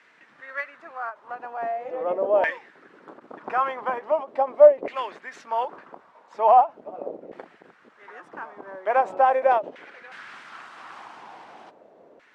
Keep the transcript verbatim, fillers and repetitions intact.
Be ready to what? Run away? To run away. Coming very, it will come very close, this smoke. So, huh? It is coming very Better close. Start it up.